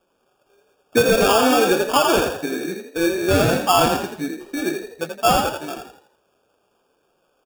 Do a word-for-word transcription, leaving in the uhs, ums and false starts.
The power the power the power the power